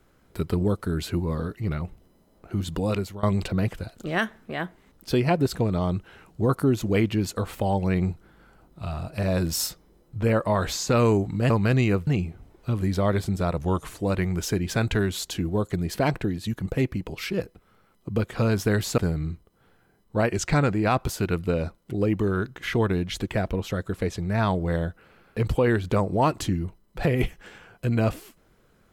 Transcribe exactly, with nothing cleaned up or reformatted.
the, the workers who are, you know, whose blood is wrung to make that. Yeah, yeah. So you have this going on. Workers' wages are falling uh, as there are so many, so many of me of these artisans out of work flooding the city centers to work in these factories. You can pay people shit because there's something, right? It's kind of the opposite of the labor shortage, the capital strike we're facing now, where employers don't want to pay enough